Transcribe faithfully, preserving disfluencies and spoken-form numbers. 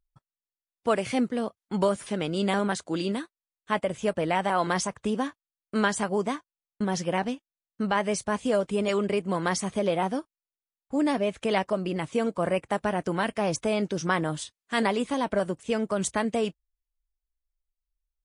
Por ejemplo, voz femenina o masculina, aterciopelada o más activa, más aguda, más grave, va despacio o tiene un ritmo más acelerado. Una vez que la combinación correcta para tu marca esté en tus manos, analiza la producción constante y